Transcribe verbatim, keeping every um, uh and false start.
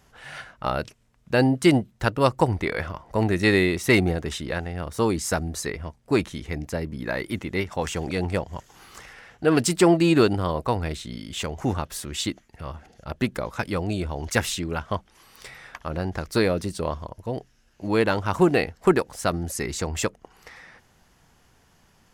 啊，咱正头拄仔讲到的吼，讲到这个生命就是安尼吼，所谓三世吼，过去、现在、未来一直咧互相影响吼。那么这种理论吼，讲还是上符合事实吼，啊比较较容易互接受啦吼。啊，咱读最后这段吼，讲有个人学佛呢，忽略三世相续。